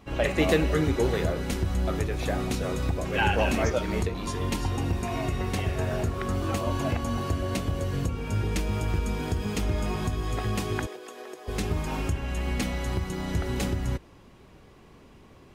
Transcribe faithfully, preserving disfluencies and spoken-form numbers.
Like if they didn't bring the goalie out, I would have shat myself. But when nah, they brought him out, they made it easy. So. Yeah. No, like...